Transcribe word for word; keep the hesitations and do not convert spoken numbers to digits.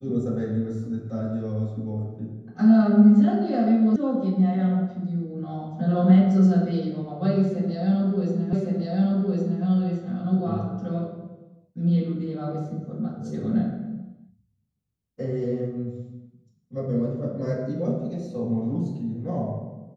Tu lo sapevi questo dettaglio sui porpi? Allora, mi sa che avevo detto che ne avevano più di uno, cioè lo mezzo sapevo, ma poi che se ne avevano due, se ne, se ne avevano due, se ne avevano tre, se ne avevano Mm. quattro, mi eludeva questa informazione. Ehm, vabbè, ma, ti fa- ma i porpi che sono? Molluschi? No.